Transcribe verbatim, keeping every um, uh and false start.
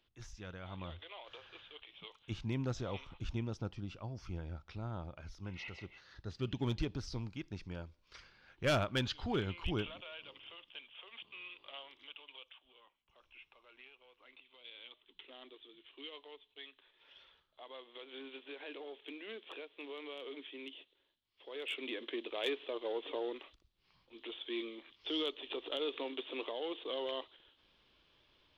ist ja der Hammer. Ja, genau, das ist wirklich so. Ich nehme das ja auch, ich nehme das natürlich auf hier, ja klar, als Mensch, das wird, das wird dokumentiert bis zum geht nicht mehr. Ja, Mensch, cool, cool. Ich lade halt am fünfzehnten fünften äh, mit unserer Tour praktisch parallel raus. Eigentlich war ja erst geplant, dass wir sie früher rausbringen, aber weil wir sie halt auch auf Vinyl pressen, wollen wir irgendwie nicht vorher schon die M P dreis da raushauen. Und deswegen zögert sich das alles noch ein bisschen raus, aber